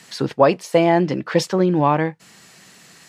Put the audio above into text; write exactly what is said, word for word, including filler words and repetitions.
with white sand and crystalline water.